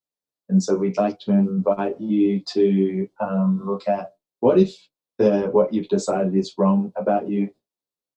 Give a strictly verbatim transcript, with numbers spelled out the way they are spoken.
And so we'd like to invite you to um, look at what if the, what you've decided is wrong about you